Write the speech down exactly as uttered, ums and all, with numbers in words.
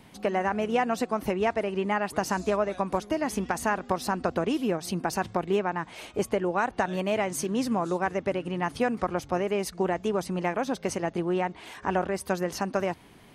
Que en la Edad Media no se concebía peregrinar hasta Santiago de Compostela sin pasar por Santo Toribio, sin pasar por Liébana. Este lugar también era en sí mismo lugar de peregrinación por los poderes curativos y milagrosos que se le atribuían a los restos del santo de